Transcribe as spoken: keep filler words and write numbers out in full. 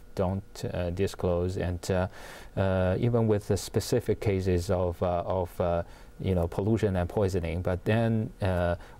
don't uh, disclose, and uh, uh, even with the specific cases of, uh, of uh, you know, pollution and poisoning, but then uh,